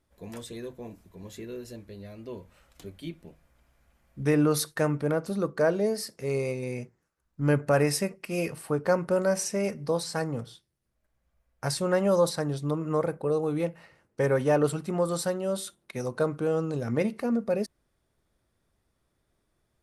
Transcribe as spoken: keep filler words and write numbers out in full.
¿Cómo se ha ido, con, cómo se ha ido desempeñando tu equipo? De los campeonatos locales, eh, me parece que fue campeón hace dos años. Hace un año o dos años, no, no recuerdo muy bien, pero ya los últimos dos años quedó campeón en la América, me parece.